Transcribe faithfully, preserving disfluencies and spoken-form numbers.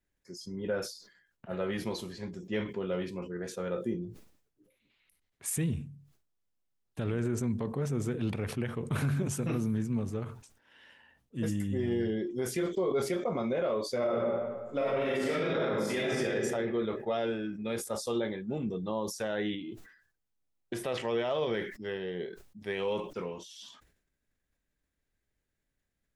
que si miras al abismo suficiente tiempo, el abismo regresa a ver a ti, ¿no? Sí, tal vez es un poco eso, es el reflejo, son los mismos ojos. Es que, Y de cierto, de cierta manera, o sea, la proyección de la conciencia es algo lo cual no está sola en el mundo, ¿no? O sea, y estás rodeado de, de, de otros